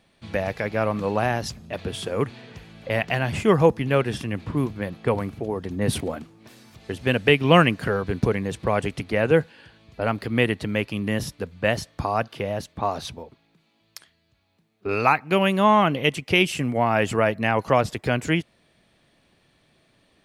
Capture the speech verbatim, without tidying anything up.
I got on the last episode, and I sure hope you noticed an improvement going forward in this one. There's been a big learning curve in putting this project together, but I'm committed to making this the best podcast possible. A lot going on education-wise right now across the country.